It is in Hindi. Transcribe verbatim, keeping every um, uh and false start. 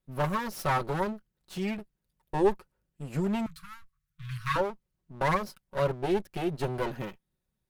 वहां सागौन, चीड़, ओक, यूनिंगथो, लिहाओ, बांस और बेत के जंगल हैं।